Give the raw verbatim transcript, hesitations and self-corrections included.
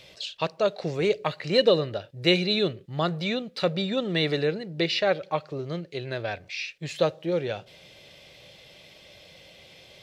Hatta kuvve-i akliye dalında dehriyun, maddiyun, tabiyun meyvelerini beşer aklının eline vermiş. Üstad diyor ya,